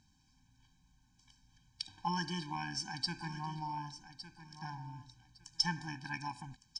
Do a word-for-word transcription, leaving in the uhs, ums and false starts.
All I did was I took a normal I took a um, template that I got from